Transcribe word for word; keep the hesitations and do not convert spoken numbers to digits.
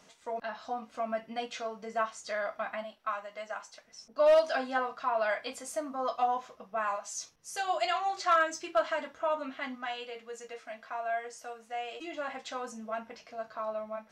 from a home from a natural disaster or any other disasters. Gold or yellow color, it's a symbol of wealth. So in old times, people had a problem handmade it with a different color, so they usually have chosen one particular color, one